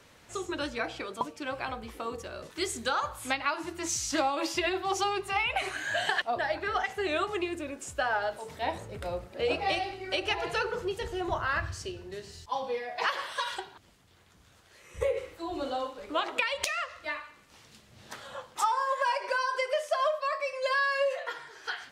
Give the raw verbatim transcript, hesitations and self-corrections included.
Tot met dat jasje, want dat had ik toen ook aan op die foto. Dus dat. Mijn outfit is zo simpel zo meteen. Oh. Nou, ik ben wel echt heel benieuwd hoe dit staat. Oprecht? Ik ook. Ik, okay, ik, ik heb het ook nog niet echt helemaal aangezien, dus. Alweer. Ik voel me lopen. Ik Mag ik kijken? Ja. Oh my god, dit is zo fucking leuk.